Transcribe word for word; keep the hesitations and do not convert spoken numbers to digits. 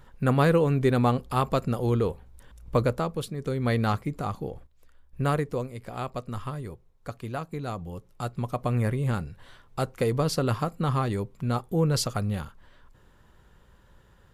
na mayroon din namang apat na ulo. Pagkatapos nito'y may nakita ako. Narito ang ikaapat na hayop, kakilakilabot at makapangyarihan, at kaiba sa lahat na hayop na una sa kanya.